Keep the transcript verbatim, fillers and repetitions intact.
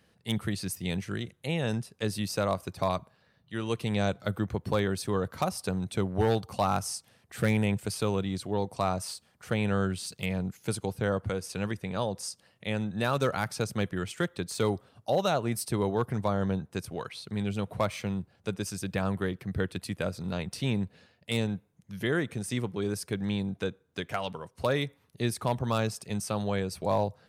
increases the injury. And as you said off the top, you're looking at a group of players who are accustomed to world-class training facilities, world-class trainers and physical therapists and everything else. And now their access might be restricted. So all that leads to a work environment that's worse. I mean, there's no question that this is a downgrade compared to two thousand nineteen. And very conceivably, this could mean that the caliber of play is compromised in some way as well.